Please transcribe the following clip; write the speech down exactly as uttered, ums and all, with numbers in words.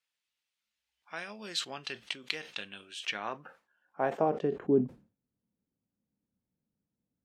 I always wanted to get a nose job. I thought it would